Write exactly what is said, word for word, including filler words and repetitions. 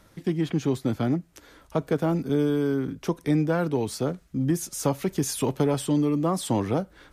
Geçmiş olsun efendim. Hakikaten e, çok ender de olsa biz safra kesisi operasyonlarından sonra